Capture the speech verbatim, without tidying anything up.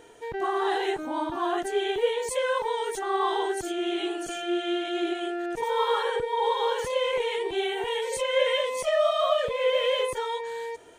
百花锦绣照清新，传我千年寻秋一走。